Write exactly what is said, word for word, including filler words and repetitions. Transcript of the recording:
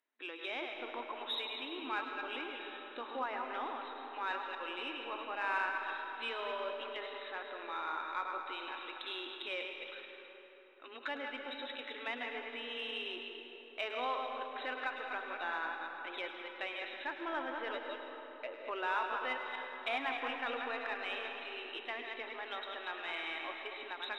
Επιλογές, το Kokomo City, μου άρεσε πολύ. Το Who I Am Not, μου άρεσε πολύ, που αφορά δύο ή τέσσερις άτομα από την Αφρική και μου κάνει εντύπωση το συγκεκριμένα γιατί εγώ ξέρω κάποια πράγματα για τα τέσσερις άτομα, αλλά δεν ξέρω πολλά, οπότε ένα πολύ καλό που έκανε είναι ότι ήταν έτσι φτιαγμένο ώστε να με οθήσει να ψάξω